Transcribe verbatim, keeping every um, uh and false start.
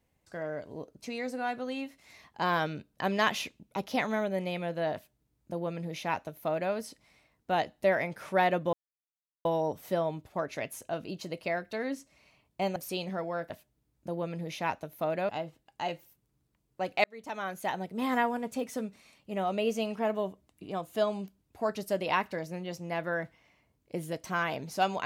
two years ago, I believe. Um, I'm not sure. I can't remember the name of the the woman who shot the photos, but they're incredible film portraits of each of the characters. And I've seen her work. The woman who shot the photo. I've I've like every time I'm on set, I'm like, man, I want to take some, you know, amazing, incredible, you know, film portraits of the actors, and just never is the time. So I'm